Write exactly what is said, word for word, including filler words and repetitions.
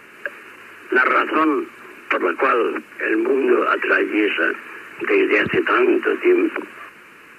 La razón por la cual el mundo atraviesa desde hace tanto tiempo